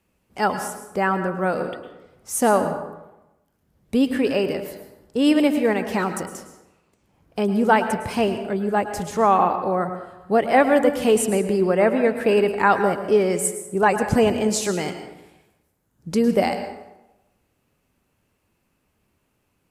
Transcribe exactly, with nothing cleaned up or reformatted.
else down the road. So be creative. Even if you're an accountant and you like to paint or you like to draw or whatever the case may be, whatever your creative outlet is, you like to play an instrument, do that.